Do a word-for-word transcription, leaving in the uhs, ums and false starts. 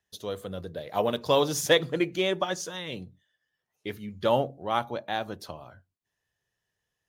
story for another day. I want to close this segment again by saying, if you don't rock with Avatar,